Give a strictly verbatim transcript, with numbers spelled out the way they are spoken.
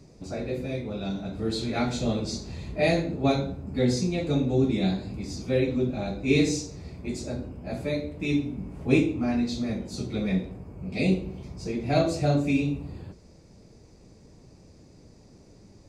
Side effect, walang adverse reactions. And what Garcinia cambodia is very good at is it's an effective weight management supplement. Okay? So it helps healthy